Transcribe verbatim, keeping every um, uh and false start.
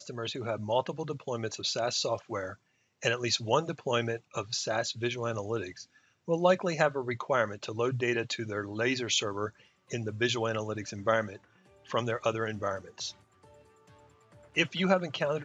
customers who have multiple deployments of SaaS software and at least one deployment of SaaS Visual Analytics will likely have a requirement to load data to their Laser server in the Visual Analytics environment from their other environments. If you have encountered